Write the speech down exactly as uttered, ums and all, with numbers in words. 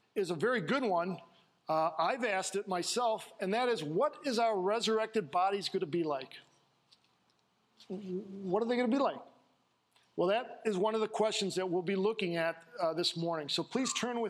is a very good one. Uh, I've asked it myself, and that is, what is our resurrected bodies going to be like? What are they going to be like? Well, that is one of the questions that we'll be looking at uh, this morning. So please turn with